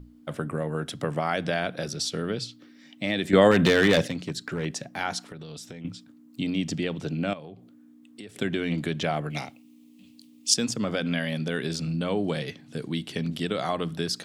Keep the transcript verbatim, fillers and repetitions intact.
for Grover to provide that as a service. And if you are a dairy, I think it's great to ask for those things. You need to be able to know if they're doing a good job or not. Since I'm a veterinarian, there is no way that we can get out of this